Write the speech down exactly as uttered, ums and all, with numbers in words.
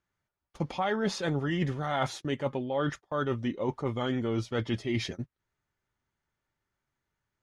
Papyrus and reed rafts make up a large part of the Okavango's vegetation.